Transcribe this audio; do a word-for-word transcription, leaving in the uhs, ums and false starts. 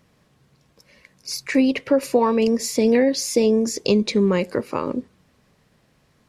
Street performing singer sings into microphone.